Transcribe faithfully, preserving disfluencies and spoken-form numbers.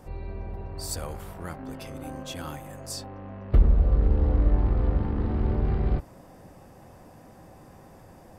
Self-replicating giants.